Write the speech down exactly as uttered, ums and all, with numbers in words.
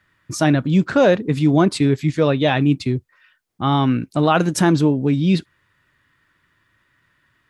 sign up. You could, if you want to, if you feel like, yeah, I need to. Um, a lot of the times what we use,